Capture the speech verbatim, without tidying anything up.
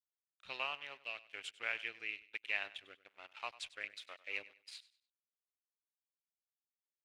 Colonial doctors gradually began to recommend hot springs for ailments.